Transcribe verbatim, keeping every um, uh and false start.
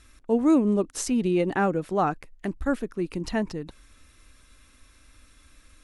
Orun looked seedy and out of luck, and perfectly contented.